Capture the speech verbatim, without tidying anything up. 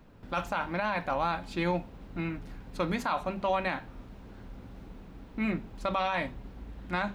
รักษาไม่ได้แต่ว่าชิลอืมส่วนพี่สาวคนโตเนี่ยอืมสบายนะ